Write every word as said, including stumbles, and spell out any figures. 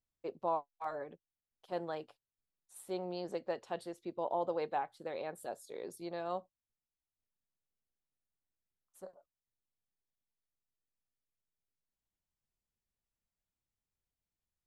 bard can like sing music that touches people all the way back to their ancestors, you know? So